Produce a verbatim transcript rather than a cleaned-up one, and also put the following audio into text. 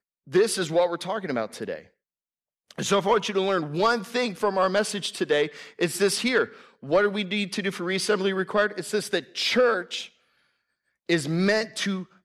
This is what we're talking about today. So if I want you to learn one thing from our message today, it's this here. What do we need to do for reassembly required? It's this, that church is meant to